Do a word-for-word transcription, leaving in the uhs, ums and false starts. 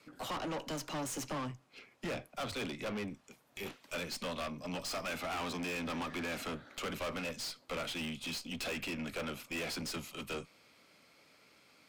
quite a lot does pass us by. Yeah, absolutely. I mean, it, and it's not. I'm, I'm not sat there for hours on the end. I might be there for twenty-five minutes, but actually, you just you take in the kind of the essence of, of the